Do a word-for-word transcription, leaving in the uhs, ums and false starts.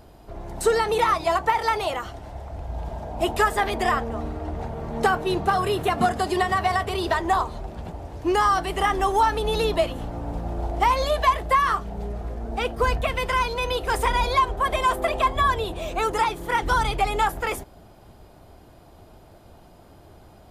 Sulla miraglia, la perla nera! E cosa vedranno? Topi impauriti a bordo di una nave alla deriva? No! No, vedranno uomini liberi! E libertà! E quel che vedrà il nemico sarà il lampo dei nostri cannoni! E udrà il fragore delle nostre spade!